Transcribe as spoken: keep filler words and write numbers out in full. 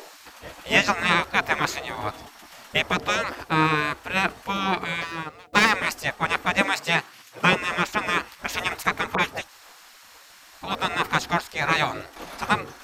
езжу на этой машине, вот. И потом э, при, по э, нуждаемости, по необходимости данные машины машине компактной отданы в Кашкорский район. Там